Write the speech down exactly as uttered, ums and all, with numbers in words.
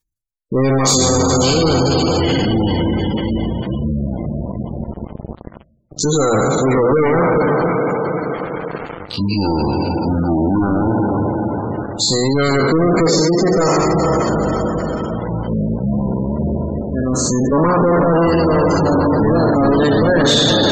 就是有的人sehingga itu kesulitan dan simptomnya adalah